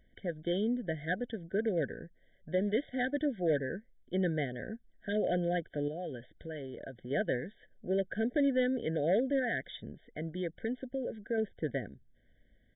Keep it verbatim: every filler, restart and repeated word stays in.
have gained the habit of good order, then this habit of order, in a manner, how unlike the lawless play of the others, will accompany them in all their actions and be a principle of growth to them.